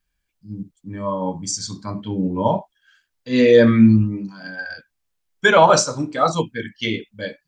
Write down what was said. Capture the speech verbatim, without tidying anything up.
ne ho viste soltanto uno. Ehm, eh, però è stato un caso perché, beh,